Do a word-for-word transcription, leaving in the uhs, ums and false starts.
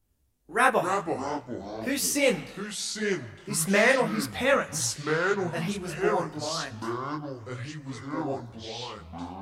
Rabbi, Rabbi, who sinned? Who sinned? This who man sinned? or his parents? This man or that his he was parents? born blind. Man or that he was born blind.